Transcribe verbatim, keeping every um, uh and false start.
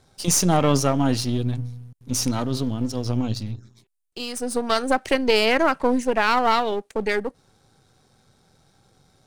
Que ensinaram a usar magia, né? Ensinaram os humanos a usar magia. Isso, os humanos aprenderam a conjurar lá o poder do...